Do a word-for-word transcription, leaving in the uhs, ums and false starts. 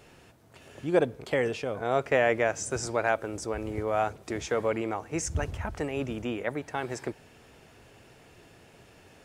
You got to carry the show. Okay, I guess. This is what happens when you uh, do a show about email. He's like Captain A D D every time his computer